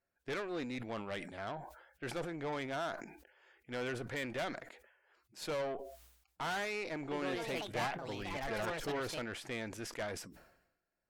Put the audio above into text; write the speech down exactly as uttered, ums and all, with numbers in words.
They don't really need one right now. There's nothing going on. You know, there's a pandemic. So I am going to take that belief that our tourist understands this guy's